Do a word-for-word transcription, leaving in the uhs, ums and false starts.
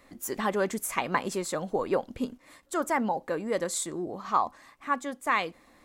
他就会去采买一些生活用品。就在某个月的十五号，他就在